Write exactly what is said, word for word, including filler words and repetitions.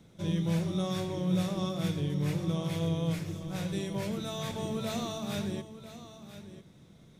علي مولا مولا علي مولا علي مولا مولا علي